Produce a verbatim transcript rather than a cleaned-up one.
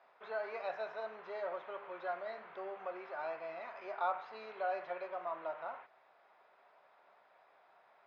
ये S S M जे hospital खुलजा में दो मरीज आए गए हैं। ये आपसी लड़ाई झगड़े का मामला था।